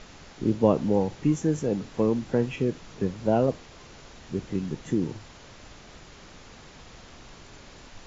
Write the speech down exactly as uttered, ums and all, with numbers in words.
We bought more pieces and firm friendship developed between the two.